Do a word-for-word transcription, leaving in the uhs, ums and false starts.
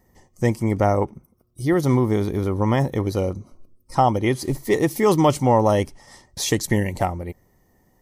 thinking about, here was a movie, it was, it was a romantic, it was a comedy. It's, it, it feels much more like Shakespearean comedy.